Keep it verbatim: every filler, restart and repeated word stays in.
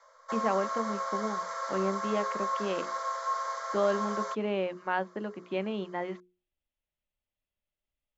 y se ha vuelto muy común. Hoy en día creo que todo el mundo quiere más de lo que tiene y nadie